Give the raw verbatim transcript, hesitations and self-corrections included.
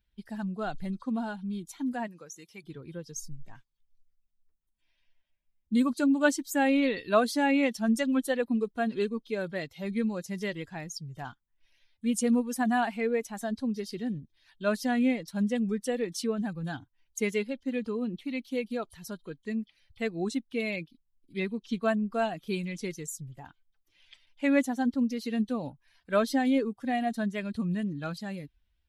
베크함과 벤쿠마함이 참가하는 것을 계기로 이루어졌습니다. 미국 정부가 십사일 러시아에 전쟁 물자를 공급한 외국 기업에 대규모 제재를 가했습니다. 미 재무부 산하 해외자산통제실은 러시아에 전쟁 물자를 지원하거나 제재 회피를 도운 튀르키예 기업 다섯 곳 등 백오십 개의 외국 기관과 개인을 제재했습니다. 해외자산통제실은 또 러시아의 우크라이나 전쟁을 돕는 러시아의